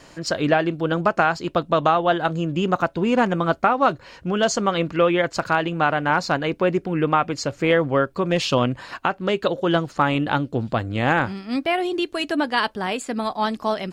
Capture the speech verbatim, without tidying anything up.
Sa ilalim po ng batas, ipagpabawal ang hindi makatwiran ng mga tawag mula sa mga employer at sakaling maranasan ay pwede pong lumapit sa Fair Work Commission at may kaukulang fine ang kumpanya. Mm-hmm. Pero hindi po ito mag-a-apply sa mga on-call employees